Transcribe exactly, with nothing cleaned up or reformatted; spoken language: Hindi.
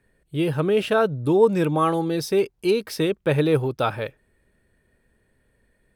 ये हमेशा दो निर्माणों में से एक से पहले होता है।